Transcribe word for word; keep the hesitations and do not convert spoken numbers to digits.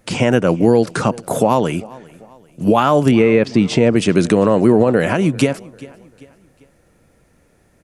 Canada World Cup quali while the A F C Championship is going on. We were wondering, how do you get